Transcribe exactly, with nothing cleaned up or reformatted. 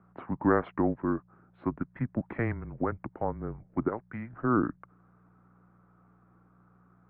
grassed over, so that people came and went upon them without being heard.